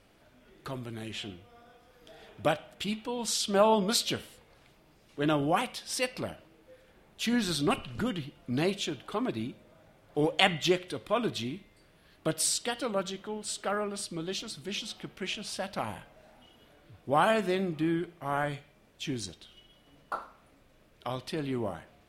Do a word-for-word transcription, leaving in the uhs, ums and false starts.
combination. But people smell mischief. When a white settler chooses not good-natured comedy or abject apology, but scatological, scurrilous, malicious, vicious, capricious satire, why then do I choose it? I'll tell you why.